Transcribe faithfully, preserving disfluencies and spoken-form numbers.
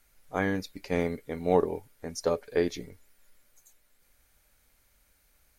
Irons became immortal and stopped aging.